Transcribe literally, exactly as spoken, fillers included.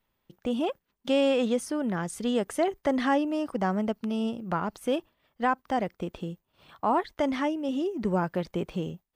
دیکھتے ہیں کہ یسوع ناصری اکثر تنہائی میں خداوند اپنے باپ سے رابطہ رکھتے تھے اور تنہائی میں ہی دعا کرتے تھے۔